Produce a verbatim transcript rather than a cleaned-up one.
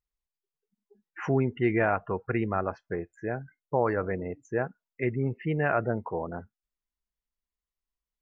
Fu impiegato prima a La Spezia, poi a Venezia ed infine ad Ancona.